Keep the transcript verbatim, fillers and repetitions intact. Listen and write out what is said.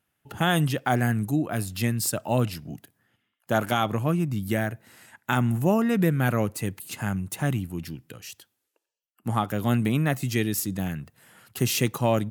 پنج علنگو از جنس عاج بود. در قبرهای دیگر اموال به مراتب کمتری وجود داشت. محققان به این نتیجه رسیدند که شکار